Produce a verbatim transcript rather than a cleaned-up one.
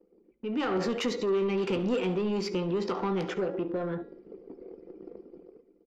Maybe I also choose durian. You can eat and then you can use the horn and throw at people.